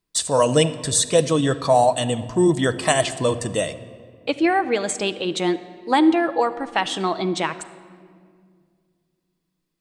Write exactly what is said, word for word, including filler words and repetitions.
for a link to schedule your call and improve your cash flow today. If you're a real estate agent, lender, or professional in Jackson,